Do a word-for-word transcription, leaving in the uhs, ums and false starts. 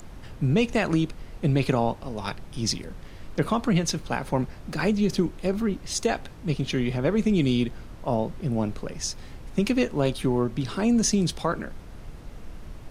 Make that leap and make it all a lot easier. Their comprehensive platform guides you through every step, making sure you have everything you need all in one place. Think of it like your behind-the-scenes partner.